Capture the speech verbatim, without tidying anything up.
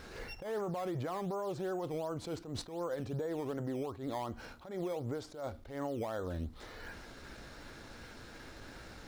Hey everybody, John Burroughs here with Large System Store, and today we're going to be working on Honeywell Vista panel wiring.